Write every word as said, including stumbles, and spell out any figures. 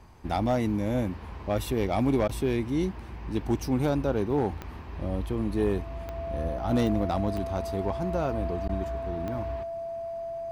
남아있는 와쇼액, 아무리 와쇼액이 이제 보충을 해야 한다래도 어, 좀 이제 에, 안에 있는 거 나머지를 다 제거한 다음에 넣어주는 게 좋거든요.